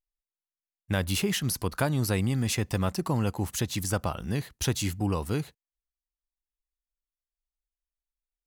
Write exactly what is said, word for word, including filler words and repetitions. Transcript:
Na dzisiejszym spotkaniu zajmiemy się tematyką leków przeciwzapalnych, przeciwbólowych